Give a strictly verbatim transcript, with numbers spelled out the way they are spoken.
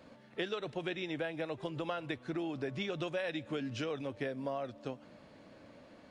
E loro poverini vengano con domande crude: Dio, dov'eri quel giorno che è morto?